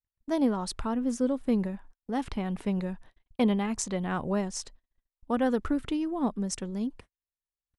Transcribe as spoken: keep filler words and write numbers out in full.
Then he lost part of his little finger, left-hand finger, in an accident out west. What other proof do you want, Mister Link?"